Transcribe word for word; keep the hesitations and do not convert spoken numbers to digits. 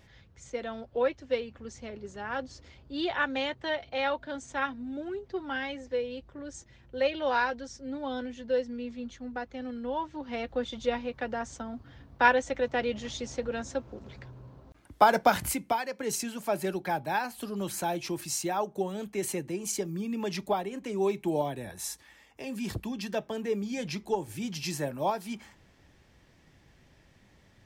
que serão oito veículos realizados, e a meta é alcançar muito mais veículos leiloados no ano de dois mil e vinte e um, batendo novo recorde de arrecadação para a Secretaria de Justiça e Segurança Pública. Para participar é preciso fazer o cadastro no site oficial com antecedência mínima de quarenta e oito horas. Em virtude da pandemia de covid dezenove,